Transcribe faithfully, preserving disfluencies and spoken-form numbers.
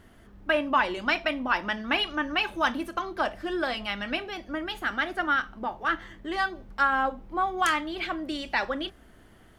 เป็นบ่อยหรือไม่เป็นบ่อยมันไม่มันไม่ควรที่จะต้องเกิดขึ้นเลยไงมันไม่มันไม่สามารถที่จะมาบอกว่าเรื่องเอ่อเมื่อวานนี้ทำดีแต่วันนี้